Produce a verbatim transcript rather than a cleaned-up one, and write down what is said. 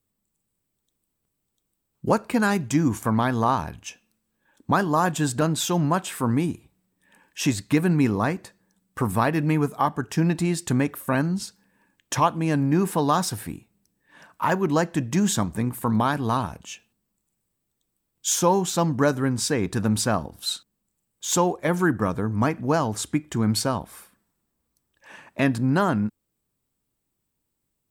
What can I do for my lodge? My lodge has done so much for me. She's given me light, provided me with opportunities to make friends, taught me a new philosophy. I would like to do something for my lodge. So some brethren say to themselves. So every brother might well speak to himself. And none